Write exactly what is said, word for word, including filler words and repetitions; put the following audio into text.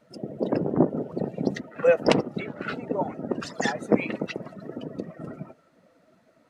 Lift. Keep, keep going. Nice and easy.